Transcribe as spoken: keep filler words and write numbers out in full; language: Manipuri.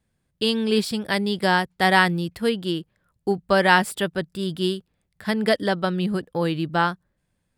ꯏꯪ ꯂꯤꯁꯤꯡ ꯑꯅꯤꯒ ꯇꯔꯥꯅꯤꯊꯣꯢꯒꯤ ꯎꯄ ꯔꯥꯁꯇ꯭ꯔꯄꯇꯤꯒꯤ ꯈꯟꯒꯠꯂꯕ ꯃꯤꯍꯨꯠ ꯑꯣꯏꯔꯤꯕ